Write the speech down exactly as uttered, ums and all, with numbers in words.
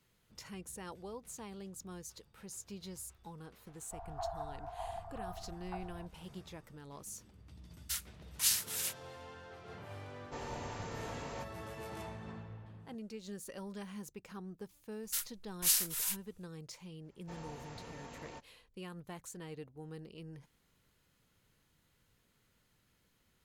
takes out world sailing's most prestigious honour for the second time. Good afternoon, I'm Peggy Giacomellos. An Indigenous elder has become the first to die from COVID nineteen in the Northern Territory. The unvaccinated woman in